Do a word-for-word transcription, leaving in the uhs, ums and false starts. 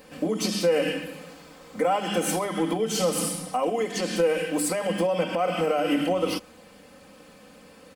učite, gradite svoju budućnost, a uvijek ćete u svemu tome partnera i podršku.